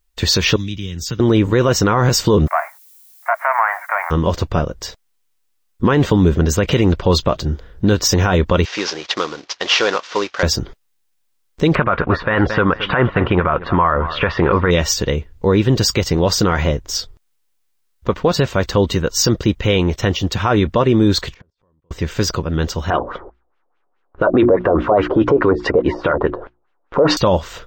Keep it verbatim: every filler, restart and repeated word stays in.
to social media and suddenly realize an hour has flown by. That's our minds going on autopilot. Mindful movement is like hitting the pause button, noticing how your body feels in each moment, and showing up fully present. Think about it. We spend so much time thinking about tomorrow, stressing over yesterday, or even just getting lost in our heads. But what if I told you that simply paying attention to how your body moves could transform both your physical and mental health? Let me break down five key takeaways to get you started. First off,